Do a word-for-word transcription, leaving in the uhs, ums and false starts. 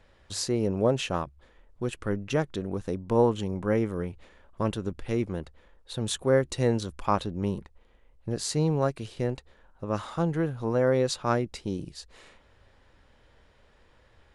see in one shop, which projected with a bulging bravery onto the pavement some square tins of potted meat, and it seemed like a hint of a hundred hilarious high teas.